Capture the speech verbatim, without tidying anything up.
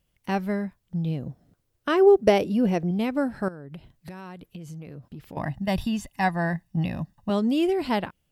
ever knew. I will bet you have never heard God is new before, that he's ever new. Well, neither had